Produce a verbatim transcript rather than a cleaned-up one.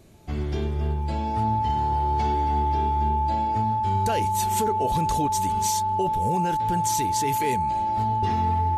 Tyd vir oggendgodsdiens op honderd punt ses F M.